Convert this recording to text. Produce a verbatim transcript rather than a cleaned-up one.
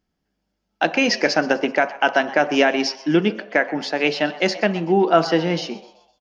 Aquells que s'han dedicat a tancar diaris l'únic que aconsegueixen és que ningú els llegeixi.